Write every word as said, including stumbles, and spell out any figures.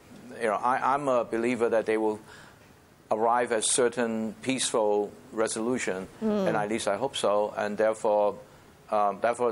you know, I, I'm a believer that they will arrive at certain peaceful resolution, mm. and at least I hope so, and therefore, um, therefore